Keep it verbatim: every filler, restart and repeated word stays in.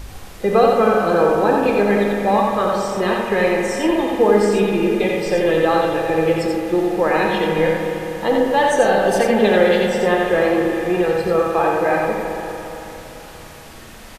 They both run on a one gigahertz Qualcomm Snapdragon single-core C P U, again for seventy-nine dollars. I'm not going to get some dual-core action here. And that's uh, the second generation Snapdragon Reno two oh five graphic.